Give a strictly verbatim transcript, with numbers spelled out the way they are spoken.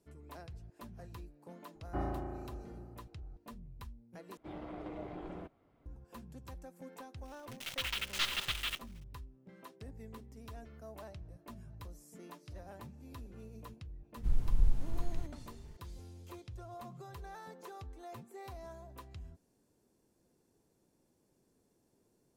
Tutatafuta kwa upendo, baby miti ya kawaida usijali. Mm, kidogo nachokuletea